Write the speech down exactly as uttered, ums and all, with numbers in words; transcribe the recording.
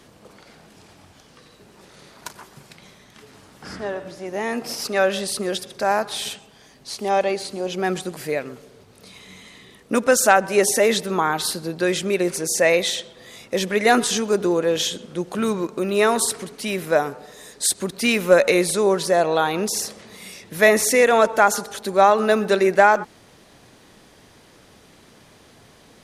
Senhora Presidente, senhoras e senhores deputados, senhora e senhores membros do Governo. No passado dia seis de março de dois mil e dezasseis, as brilhantes jogadoras do Clube União Esportiva Sportiva Azores Airlines venceram a Taça de Portugal na modalidade